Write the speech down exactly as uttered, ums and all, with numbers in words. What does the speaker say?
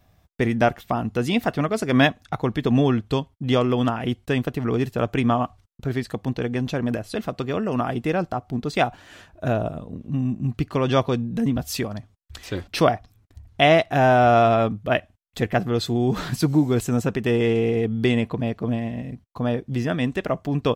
per il dark fantasy. Infatti una cosa che a me ha colpito molto di Hollow Knight, infatti volevo dirtela prima, ma preferisco appunto riagganciarmi adesso, è il fatto che Hollow Knight in realtà appunto sia uh, un, un piccolo gioco d'animazione. Sì. Cioè è uh, beh, cercatevelo su, su Google se non sapete bene come come visivamente, però appunto